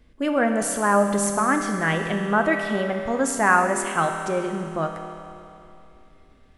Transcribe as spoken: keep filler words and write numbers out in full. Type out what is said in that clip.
We were in the Slough of Despond tonight, and Mother came and pulled us out as Help did in the book.